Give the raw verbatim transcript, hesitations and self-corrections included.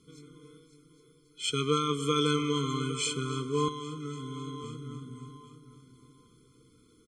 شب اول ماه شبانه